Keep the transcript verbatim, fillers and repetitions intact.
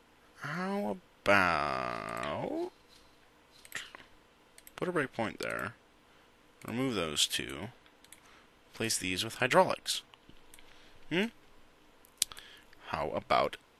How about... put a breakpoint there. Remove those two. Place these with hydraulics. Hmm? How about